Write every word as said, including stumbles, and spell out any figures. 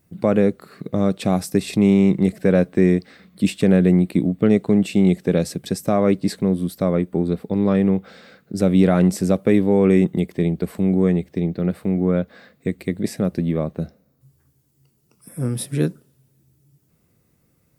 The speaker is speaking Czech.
úpadek částečný, některé ty tištěné deníky úplně končí, některé se přestávají tisknout, zůstávají pouze v onlineu, zavírání se za paywally, některým to funguje, některým to nefunguje. Jak, jak vy se na to díváte? Já myslím, že